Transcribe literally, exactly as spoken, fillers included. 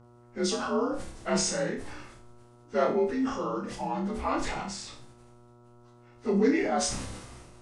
his or her essay that will be heard on the podcast. The winning essay